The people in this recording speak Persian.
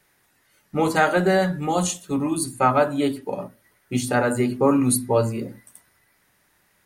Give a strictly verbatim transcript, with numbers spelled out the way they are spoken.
معتقده ماچ تو روز فقط یک بار، بیشتر از یک بار لوست بازیه.